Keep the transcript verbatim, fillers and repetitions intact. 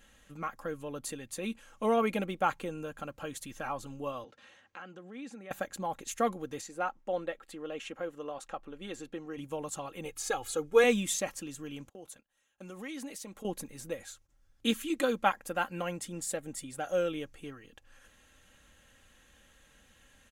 macro volatility, or are we going to be back in the kind of post two thousand world? And the reason the F X market struggled with this is that bond equity relationship over the last couple of years has been really volatile in itself. So where you settle is really important. And the reason it's important is this. If you go back to that nineteen seventies, that earlier period,